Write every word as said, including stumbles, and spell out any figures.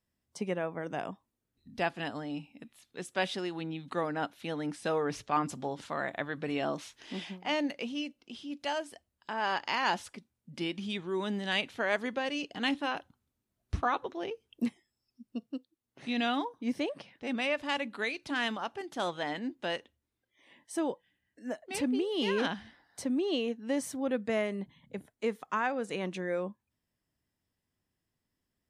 to get over, though. Definitely. It's especially when you've grown up feeling so responsible for everybody else. Mm-hmm. And he he does uh, ask, did he ruin the night for everybody? And I thought, probably. You know? You think? They may have had a great time up until then, but... So, th- maybe, to me, yeah. to me, this would have been, if if I was Andrew,